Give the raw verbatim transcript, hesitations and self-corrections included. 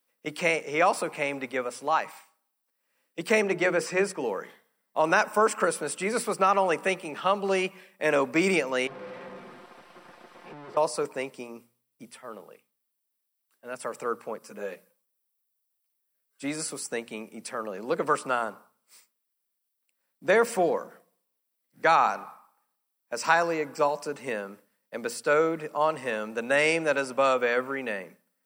He came, he also came to give us life. He came to give us his glory. On that first Christmas, Jesus was not only thinking humbly and obediently, he was also thinking eternally. And that's our third point today. Jesus was thinking eternally. Look at verse nine. Therefore, God has highly exalted him and bestowed on him the name that is above every name,